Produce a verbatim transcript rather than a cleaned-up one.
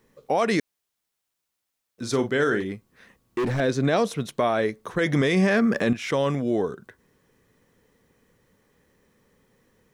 audio Zoberry, it has announcements by Craig Mayhem and Sean Ward.